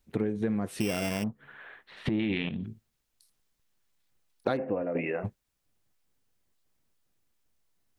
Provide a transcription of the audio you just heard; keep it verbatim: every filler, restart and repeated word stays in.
Otro es demasiado. Sí, hay toda la vida.